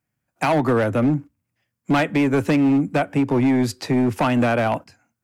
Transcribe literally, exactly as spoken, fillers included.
algorithm might be the thing that people use to find that out.